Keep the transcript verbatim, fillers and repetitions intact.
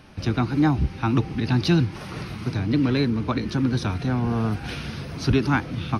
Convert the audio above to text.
chiều cao khác nhau, hàng đục đến hàng trơn, có thể nhấc máy lên và gọi điện cho bên cơ sở theo số điện thoại hoặc